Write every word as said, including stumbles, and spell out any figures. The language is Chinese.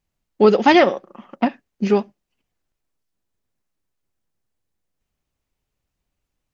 我我发现，哎，你说。